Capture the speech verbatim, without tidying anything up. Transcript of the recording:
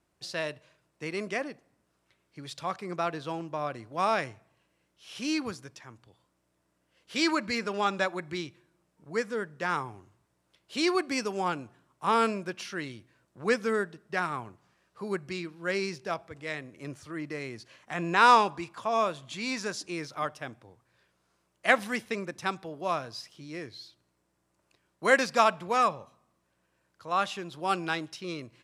said they didn't get it. He was talking about his own body. Why? He was the temple. He would be the one that would be withered down. He would be the one on the tree, withered down, who would be raised up again in three days. And now, because Jesus is our temple, everything the temple was, he is. Where does God dwell? Colossians one nineteen,